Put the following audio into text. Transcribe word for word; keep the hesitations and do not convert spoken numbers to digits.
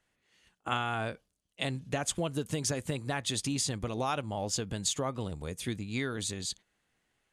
Uh, and that's one of the things I think not just eSIM, but a lot of malls have been struggling with through the years is